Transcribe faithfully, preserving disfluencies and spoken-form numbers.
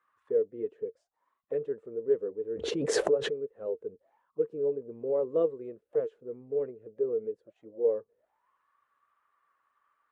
Fair Beatrix entered from the river with her cheeks flushing with health and looking only the more lovely and fresh for the mourning habiliments which she wore.